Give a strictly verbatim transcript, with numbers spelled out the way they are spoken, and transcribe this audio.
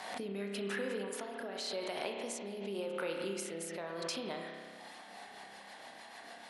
The American Provings likewise show that A P I S may be of great use in scarlatina.